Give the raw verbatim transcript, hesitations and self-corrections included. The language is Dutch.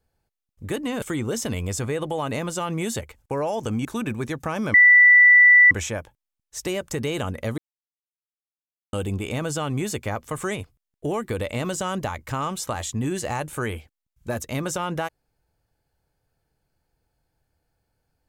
Good news. Free listening is available on Amazon Music for all of them included with your Prime membership. Stay up to date on every downloading the Amazon Music app for free or go to amazon.com slash news ad free. That's amazon dot com